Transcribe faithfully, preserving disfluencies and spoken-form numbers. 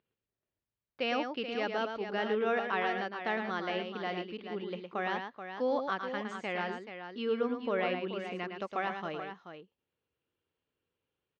তেওঁক কেতিয়াবা পুগালুৰৰ আৰানাত্তাৰ মালাই শিলালিপিত উল্লেখ কৰা কো আথান চেৰাজ ইউৰুম্পোৰাই বুলি চিনাক্ত কৰা হয়।